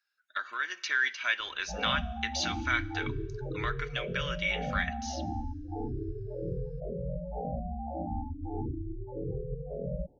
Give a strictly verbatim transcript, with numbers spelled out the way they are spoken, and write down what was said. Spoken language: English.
A hereditary title is not, ipso facto, a mark of nobility in France.